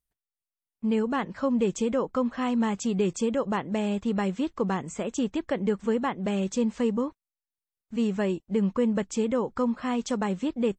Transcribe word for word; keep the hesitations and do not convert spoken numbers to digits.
Nếu bạn không để chế độ công khai mà chỉ để chế độ bạn bè thì bài viết của bạn sẽ chỉ tiếp cận được với bạn bè trên Facebook. Vì vậy, đừng quên bật chế độ công khai cho bài viết để